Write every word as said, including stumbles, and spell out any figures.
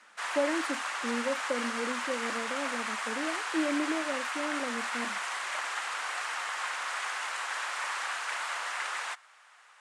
Fueron sustituidos por Mauricio Guerrero en la batería y Emilio García en la guitarra.